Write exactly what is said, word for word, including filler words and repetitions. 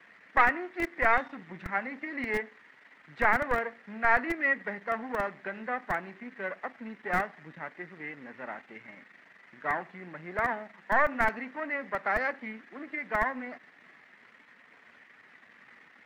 पानी की प्यास बुझाने के लिए जानवर नाली में बहता हुआ गंदा पानी पीकर अपनी प्यास बुझाते हुए नजर आते हैं। गांव की महिलाओं और नागरिकों ने बताया कि उनके गांव में